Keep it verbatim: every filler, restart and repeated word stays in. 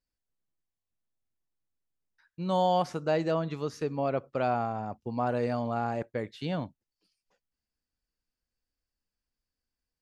Nossa, daí da onde você mora para o Maranhão lá é pertinho?